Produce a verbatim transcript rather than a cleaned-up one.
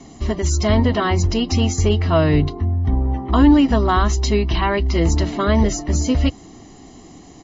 for the standardized D T C code. Only the last two characters define the specific